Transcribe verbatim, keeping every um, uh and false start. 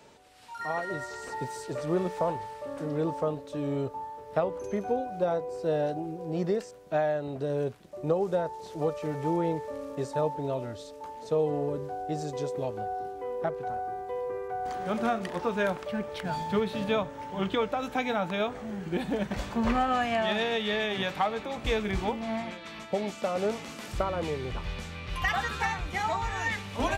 Uh, it's, it's, it's really fun. It's really fun to help people that uh, need this and uh, know that what you're doing is helping others. So this is just lovely. Happy time. 연탄 어떠세요? 좋죠. 좋으시죠? 올겨울 따뜻하게 나세요? 네. 고마워요. 예, 예, 예. 다음에 또 올게요, 그리고. 네. 봄 싸는 사람입니다. 따뜻한 겨울을